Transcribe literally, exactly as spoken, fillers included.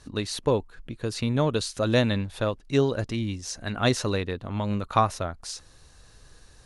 spoke because he noticed Olenin felt ill at ease and isolated among the Cossacks.